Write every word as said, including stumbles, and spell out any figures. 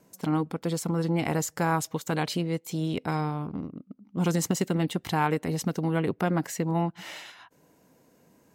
stranou, protože samozřejmě R S K, spousta dalších věcí a hrozně jsme si to Memčo přáli, takže jsme tomu dali úplně maximum.